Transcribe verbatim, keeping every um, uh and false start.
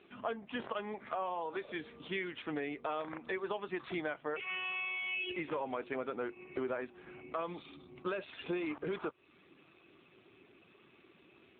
I'm just, I'm, oh, this is huge for me. Um, it was obviously a team effort. He's not on my team, I don't know who that is. Um, let's see, who's the...